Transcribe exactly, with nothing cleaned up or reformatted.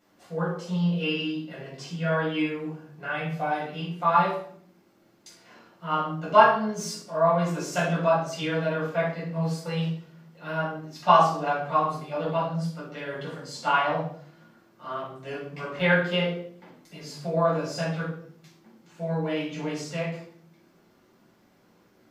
fourteen eighty, and then T R U nine five eight five. Um, the buttons are always the center buttons here that are affected mostly. Um, it's possible to have problems with the other buttons, but they're a different style. Um, the repair kit is for the center four-way joystick.